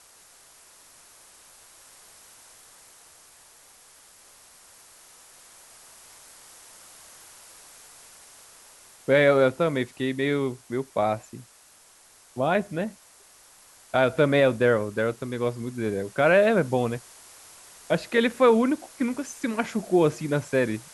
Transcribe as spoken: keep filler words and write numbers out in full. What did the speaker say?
É, eu, eu também fiquei meio, meio pá, assim. Mas, né? Ah, eu também, é o Daryl. O Daryl também gosto muito dele. O cara é, é bom, né? Acho que ele foi o único que nunca se machucou assim na série.